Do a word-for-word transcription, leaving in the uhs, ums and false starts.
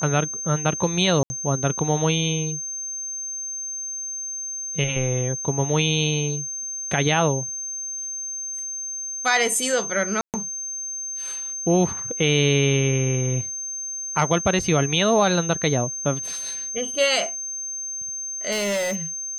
andar, andar con miedo o andar como muy, eh, como muy callado. Parecido, pero no. Uf, eh, ¿a cuál parecido? ¿Al miedo o al andar callado? Es que eh,